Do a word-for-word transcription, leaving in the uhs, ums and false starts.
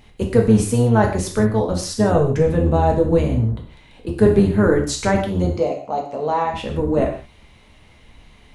It could be seen like a sprinkle of snow driven by the wind. It could be heard striking the deck like the lash of a whip.